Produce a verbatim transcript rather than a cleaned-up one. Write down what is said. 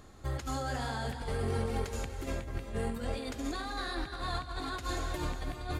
All I do, in my heart.